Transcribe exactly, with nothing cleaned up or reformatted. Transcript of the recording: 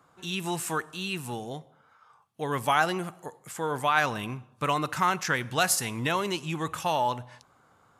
evil for evil or reviling for reviling, but on the contrary, blessing, knowing that you were called